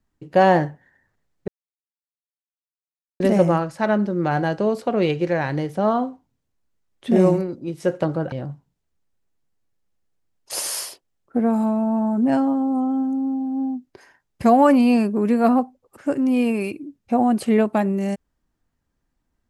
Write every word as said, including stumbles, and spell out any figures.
그러니까 그래서 네. 막 사람들 많아도 서로 얘기를 안 해서 네. 조용히 있었던 건 아니에요. 그러면 병원이 우리가 허- 흔히 병원 진료받는